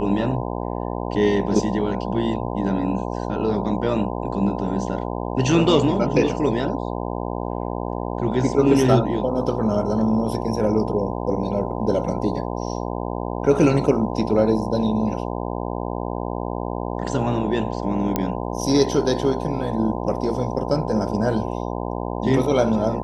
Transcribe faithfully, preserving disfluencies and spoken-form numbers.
colombiano, que pues sí llegó al equipo y, y también lo dejó campeón. Muy contento debe estar. De hecho son dos, ¿no? Son dos Bandeja. colombianos. Creo que Sí, es creo que Muñoz está y yo. con otro, pero la verdad no, no sé quién será el otro colombiano de la plantilla. Creo que el único titular es Daniel Muñoz. Está jugando muy bien, está jugando muy bien. Sí, de hecho, de hecho vi que en el partido fue importante en la final. Sí. Incluso la anularon